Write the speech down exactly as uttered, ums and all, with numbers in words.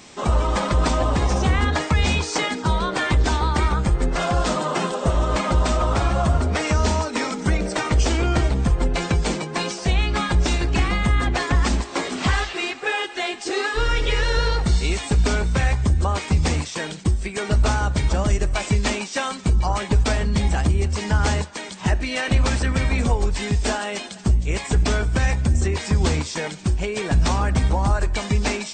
Hale and Hardy, what a combination.